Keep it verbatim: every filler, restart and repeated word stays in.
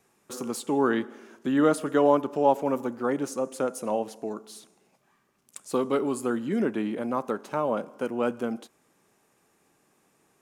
of the story, the U S would go on to pull off one of the greatest upsets in all of sports. So, but it was their unity and not their talent that led them to